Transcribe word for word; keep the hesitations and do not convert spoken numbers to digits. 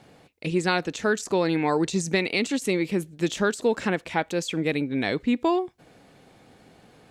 He's not at the church school anymore, which has been interesting because the church school kind of kept us from getting to know people.